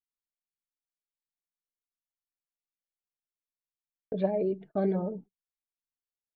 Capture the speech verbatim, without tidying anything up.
Right, हाँ ना।